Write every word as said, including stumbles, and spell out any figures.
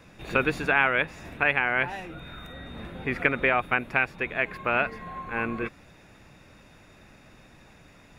So this is Harris. Hey Harris. Hey. He's going to be our fantastic expert, and